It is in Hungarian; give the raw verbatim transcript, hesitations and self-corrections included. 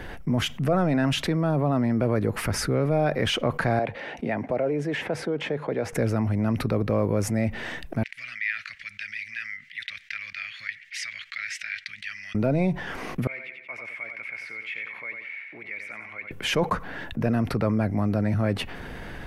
Most valami nem stimmel, valamin be vagyok feszülve, és akár ilyen paralízis feszültség, hogy azt érzem, hogy nem tudok dolgozni, mert valami elkapott, de még nem jutott el oda, hogy szavakkal ezt el tudjam mondani, vagy az a fajta feszültség, hogy úgy érzem, hogy sok, de nem tudom megmondani, hogy